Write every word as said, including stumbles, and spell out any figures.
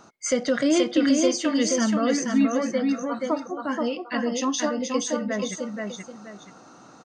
Cette réutilisation de symboles lui vaut d'être parfois comparé avec Jean-Charles de Kesselbagher.